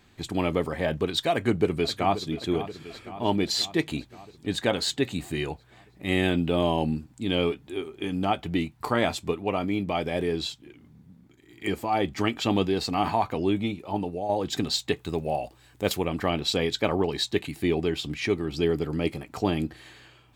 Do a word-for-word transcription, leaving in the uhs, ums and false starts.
one I've ever had, but it's got a good bit of viscosity to it. Um, it's sticky. It's got a sticky feel. And, um, you know, and not to be crass, but what I mean by that is if I drink some of this and I hawk a loogie on the wall, it's going to stick to the wall. That's what I'm trying to say. It's got a really sticky feel. There's some sugars there that are making it cling.